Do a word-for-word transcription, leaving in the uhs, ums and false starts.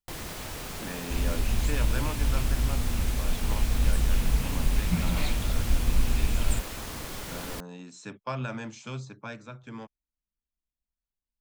Mais il y a, tu sais, il y a vraiment des alternatives. Par exemple, il y a, il y a le climatique, la, la, la, la, la, et c'est pas la même chose, c'est pas exactement